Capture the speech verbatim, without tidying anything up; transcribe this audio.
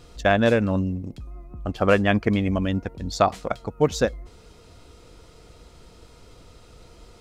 genere non, non ci avrei neanche minimamente pensato. Ecco, forse